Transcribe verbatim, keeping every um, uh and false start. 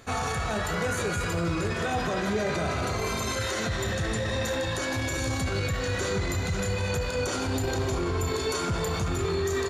And Missus Melinda Valiega.